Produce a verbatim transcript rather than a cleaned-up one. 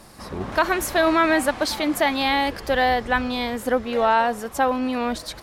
Kocham swoją mamę za poświęcenie, które dla mnie zrobiła, za całą miłość,